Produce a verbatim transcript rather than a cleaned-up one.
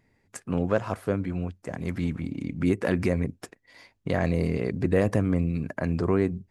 الموبايل حرفيا بيموت، يعني بي بي بيتقل جامد. يعني بداية من اندرويد